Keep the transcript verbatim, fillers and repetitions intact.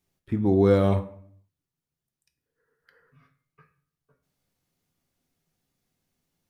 people will